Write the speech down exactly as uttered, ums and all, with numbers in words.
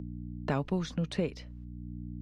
Dagbogsnotat.